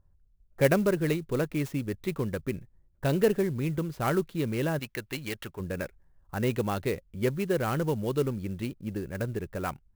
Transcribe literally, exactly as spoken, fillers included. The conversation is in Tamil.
கடம்பர்களை புலகேசி வெற்றி கொண்டபின் கங்கர்கள் மீண்டும் சாளுக்கிய மேலாதிக்கத்தை ஏற்றுக்கொண்டனர், அநேகமாக எவ்வித இராணுவ மோதலும் இன்றி இது நடந்திருக்கலாம்.